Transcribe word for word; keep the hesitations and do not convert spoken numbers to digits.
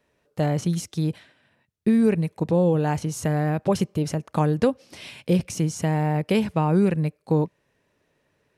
siiski üürniku poole siis positiivselt kaldu, ehk siis kehva üürniku